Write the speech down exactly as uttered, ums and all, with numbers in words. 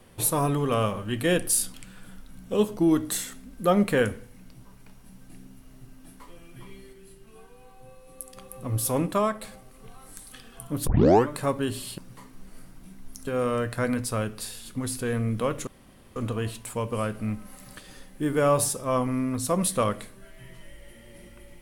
Salula, wie geht's? Auch gut, danke. Am Sonntag? Am Sonntag habe ich äh, keine Zeit. Ich muss den Deutschunterricht vorbereiten. Wie wär's am Samstag?